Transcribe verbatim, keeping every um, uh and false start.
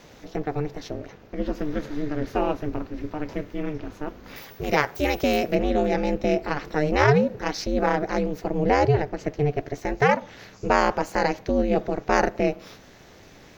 Siempre con esta lluvia. Aquellas empresas interesadas en participar, ¿qué tienen que hacer? Mira, tiene que venir obviamente hasta Dinavi, allí va, hay un formulario en el cual se tiene que presentar, va a pasar a estudio por parte